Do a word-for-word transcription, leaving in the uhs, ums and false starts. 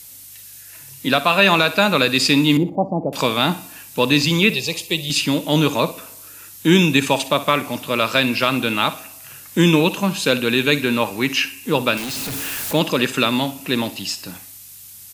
Il apparaît en latin dans la décennie mille trois cent quatre-vingts pour désigner des expéditions en Europe, une des forces papales contre la reine Jeanne de Naples, une autre, celle de l'évêque de Norwich, urbaniste, contre les flamands clémentistes.